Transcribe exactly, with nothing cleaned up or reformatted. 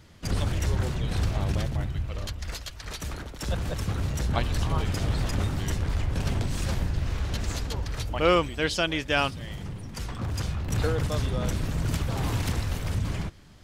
Something drove over those uh, landmines we put up. I just killed it. Boom, there's Sundy's down. Turret above you, guys.